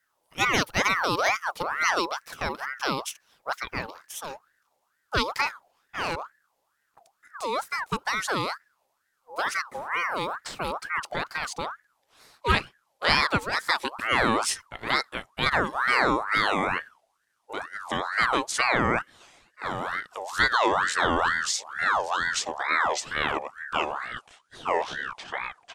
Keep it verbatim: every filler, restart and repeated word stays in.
Do you think that there's a, there's a really through podcasting? Like, well, the rest of it goes, well, the well, well, well, well, the well, so, well, the videos are always, always, always, always, always, always,